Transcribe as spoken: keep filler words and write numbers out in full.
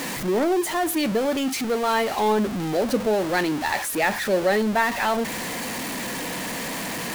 New Orleans has the ability to rely on multiple running backs. The actual running back, Alvin